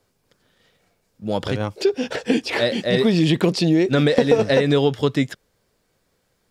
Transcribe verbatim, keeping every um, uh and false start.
Bon, après... du coup, elle, elle... j'ai continué. Non, mais elle est, elle est neuroprotectrice.